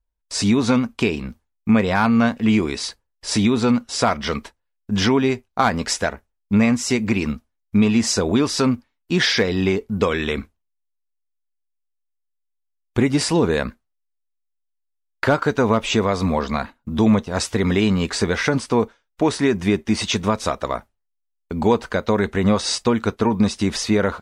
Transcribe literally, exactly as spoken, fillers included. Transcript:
Сьюзен Кейн, Марианна Льюис, Сьюзен Сарджент, Джули Аникстер, Нэнси Грин, Мелисса Уилсон и Шелли Долли. Предисловие. Как это вообще возможно, думать о стремлении к совершенству после две тысячи двадцатого? Год, который принес столько трудностей в сферах